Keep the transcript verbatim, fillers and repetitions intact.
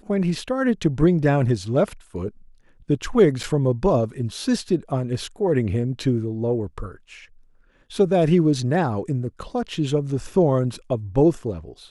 When he started to bring down his left foot, the twigs from above insisted on escorting him to the lower perch, so that he was now in the clutches of the thorns of both levels.